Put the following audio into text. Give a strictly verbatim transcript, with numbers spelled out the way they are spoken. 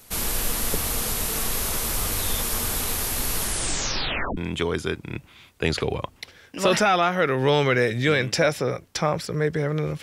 enjoys it and things go well. So Tyler, I heard a rumor that you and Tessa Thompson may be having an affair.